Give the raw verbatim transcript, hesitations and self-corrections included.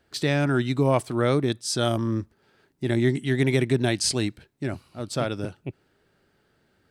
down or you go off the road, it's, um, you know, you're, you're going to get a good night's sleep, you know, outside of the,